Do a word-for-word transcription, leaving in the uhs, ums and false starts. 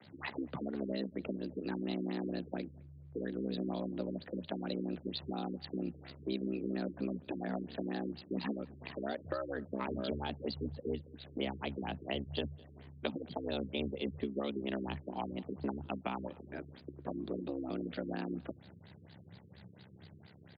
part of it is because it's not name and it's like we're losing all of the West Coast Marines from slots and even, you know, some of the diehard fans, you have a threat forward. It's just, it's, yeah, I guess. It's just, the whole point of those games is to grow the international audience. It's not about probably baloney for them.